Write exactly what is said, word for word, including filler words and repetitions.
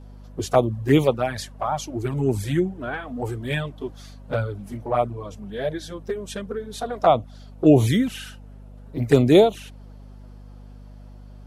o Estado deva dar esse passo. O governo ouviu, né, um movimento é, vinculado às mulheres, eu tenho sempre salientado. Ouvir, entender,